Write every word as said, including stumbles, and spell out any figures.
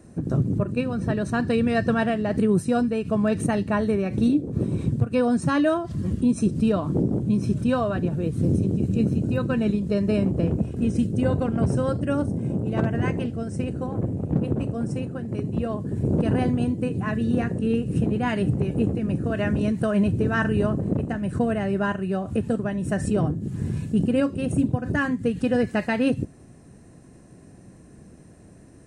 ¿Por qué Gonzalo Santos? Yo me voy a tomar la atribución de como exalcalde de aquí, porque Gonzalo insistió, insistió varias veces, insistió con el intendente, insistió con nosotros, y la verdad que el consejo, este consejo entendió que realmente había que generar este, este mejoramiento en este barrio, esta mejora de barrio, esta urbanización. Y creo que es importante, y quiero destacar esto,